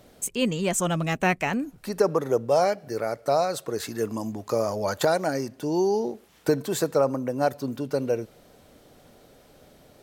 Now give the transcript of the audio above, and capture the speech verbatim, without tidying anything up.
Ini Yasona mengatakan, kita berdebat di ratas, Presiden membuka wacana itu tentu setelah mendengar tuntutan dari